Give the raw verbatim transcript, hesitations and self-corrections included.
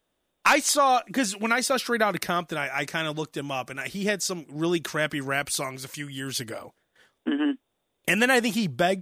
I saw, because when I saw Straight Outta Compton, I, I kind of looked him up, and I, he had some really crappy rap songs a few years ago. Mm-hmm. And then I think he begged